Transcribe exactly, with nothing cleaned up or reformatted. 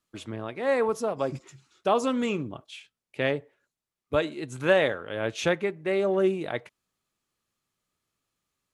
man, like, hey, what's up? Like, doesn't mean much, okay? But it's there. I check it daily. I